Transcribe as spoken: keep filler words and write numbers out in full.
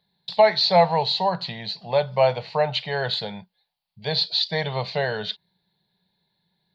Despite several sorties led by the French garrison, this state of affairs